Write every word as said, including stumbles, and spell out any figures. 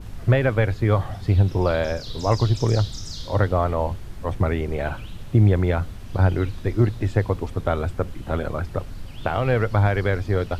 Meidän versio, siihen tulee valkosipulia, oreganoa, rosmariinia, timjamia, vähän yrtti, yrttisekoitusta tällaista italialaista. Tää on vähän eri versioita.